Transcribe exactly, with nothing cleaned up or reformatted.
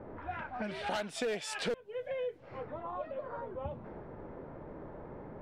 And Francis took